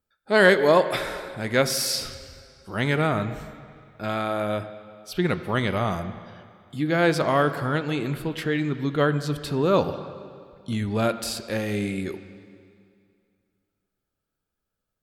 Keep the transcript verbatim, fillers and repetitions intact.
All right, well, I guess bring it on. Uh, speaking of bring it on, you guys are currently infiltrating the Blue Gardens of Talil. You let a